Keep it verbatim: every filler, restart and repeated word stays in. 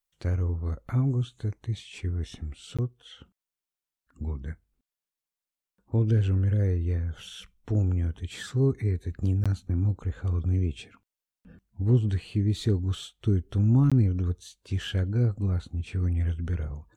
второго августа тысяча восемьсот года. Вот даже умирая, я вспомню это число и этот ненастный мокрый холодный вечер. В воздухе висел густой туман, и в двадцати шагах глаз ничего не разбирал.